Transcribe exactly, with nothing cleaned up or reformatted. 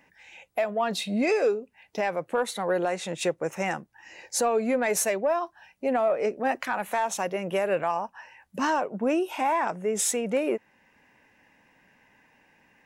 and wants you to have a personal relationship with him. So you may say, well, you know, it went kind of fast, I didn't get it all, but we have these C Ds.